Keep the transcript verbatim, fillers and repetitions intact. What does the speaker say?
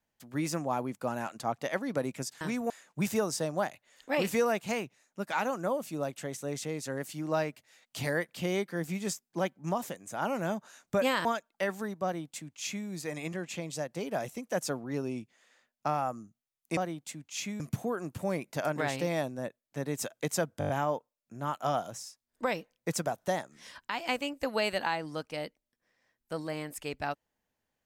the reason why we've gone out and talked to everybody, because we we feel the same way. Right. We feel like, hey, look, I don't know if you like Tres Leches or if you like carrot cake or if you just like muffins. I don't know. But yeah. I want everybody to choose and interchange that data. I think that's a really um, everybody to choose important point to understand right. that that it's it's about not us. Right. It's about them. I, I think the way that I look at the landscape out